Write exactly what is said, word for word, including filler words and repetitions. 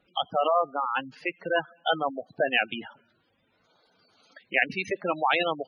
أتراجع عن فكرة أنا مقتنع بيها. يعني في فكرة معينة